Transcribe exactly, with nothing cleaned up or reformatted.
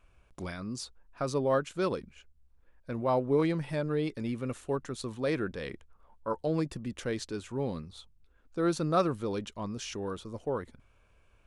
Glens has a large village, and while William Henry and even a fortress of later date are only to be traced as ruins, there is another village on the shores of the Horicon.